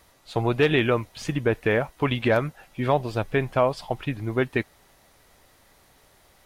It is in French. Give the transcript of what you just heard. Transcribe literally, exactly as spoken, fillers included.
Son modèle est l'homme célibataire, polygame, vivant dans un penthouse rempli de nouvelles technologies.